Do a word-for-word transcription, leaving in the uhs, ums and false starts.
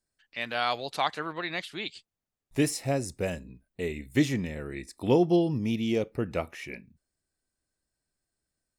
And uh, we'll talk to everybody next week. This has been a Visionaries Global Media production.